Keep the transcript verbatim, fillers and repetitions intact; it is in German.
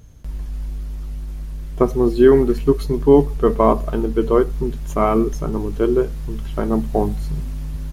Das Museum des Luxembourg bewahrt eine bedeutende Zahl seiner Modelle und kleiner Bronzen.